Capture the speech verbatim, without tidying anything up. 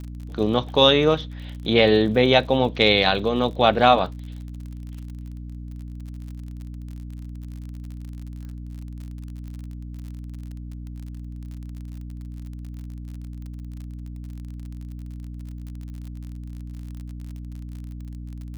unos códigos y él veía como que algo no cuadraba.